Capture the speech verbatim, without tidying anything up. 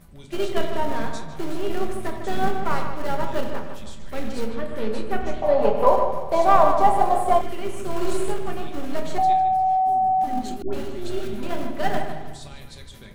विक्री करताना तुम्ही लोक सतत पाठपुरावा करता, पण जेव्हा सेवेचा प्रश्न येतो तेव्हा आमच्या समस्यांकडे सोयीस्करपणे दुर्लक्ष तुमची भयंकर